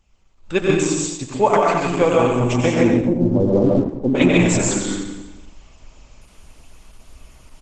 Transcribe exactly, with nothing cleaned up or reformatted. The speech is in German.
Drittens, die proaktive Förderung von Strecken in Krankenhäusern, um Engpässe zu